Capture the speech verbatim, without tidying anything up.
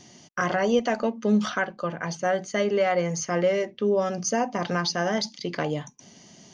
Arraietako punk hardcore azaltzailearen zaletuontzat arnasa da Estricalla.